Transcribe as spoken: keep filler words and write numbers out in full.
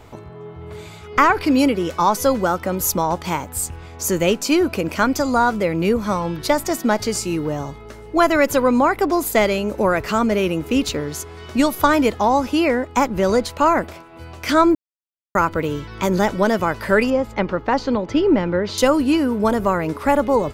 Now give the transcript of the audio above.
Our community also welcomes small pets, so they too can come to love their new home just as much as you will. Whether it's a remarkable setting or accommodating features, you'll find it all here at Village Park. Come property and let one of our courteous and professional team members show you one of our incredible